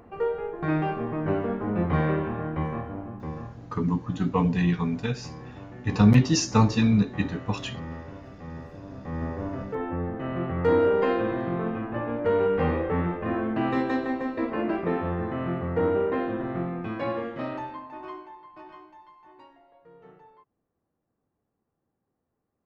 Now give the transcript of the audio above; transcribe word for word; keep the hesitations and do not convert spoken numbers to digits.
Comme beaucoup de bandeirantes, est un métis d'indienne et de portugais.